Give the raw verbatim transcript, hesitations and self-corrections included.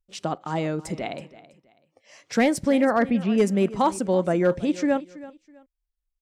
dot io today. Transplanar R P G is made possible by your Patreon